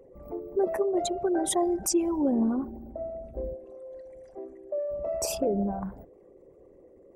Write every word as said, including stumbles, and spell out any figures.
那根本就不能算是接吻啊！天哪，